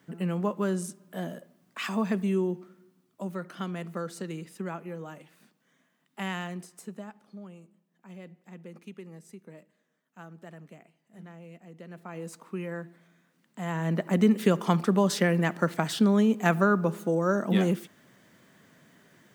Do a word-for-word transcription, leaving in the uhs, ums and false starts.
You know, what was, uh, how have you overcome adversity throughout your life? And to that point, I had had been keeping a secret um, that I'm gay, and I identify as queer, and I didn't feel comfortable sharing that professionally ever before. Only yeah. if